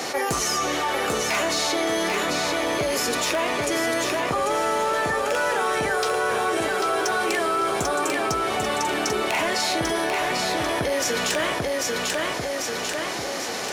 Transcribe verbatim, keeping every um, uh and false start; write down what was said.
Is a track, is a track, is a track, is a